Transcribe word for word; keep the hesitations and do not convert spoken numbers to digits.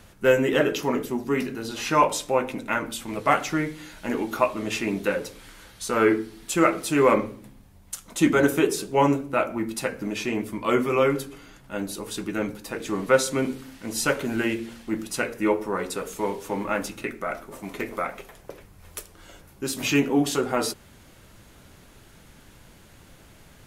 then the electronics will read that there's a sharp spike in amps from the battery, and it will cut the machine dead. So two, two, um, two benefits. One, that we protect the machine from overload, and obviously we then protect your investment. And secondly, we protect the operator for, from anti-kickback or from kickback. This machine also has